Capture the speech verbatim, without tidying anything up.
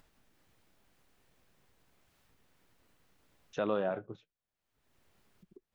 चलो यार कुछ